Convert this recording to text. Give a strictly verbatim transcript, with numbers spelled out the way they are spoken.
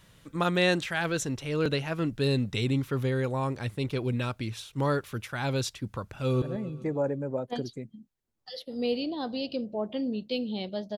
my man Travis and Taylor, they haven't been dating for very long. I think it would not be smart for Travis to propose. इनके बारे में बात करके मेरी ना अभी एक इम्पोर्टेंट मीटिंग है बस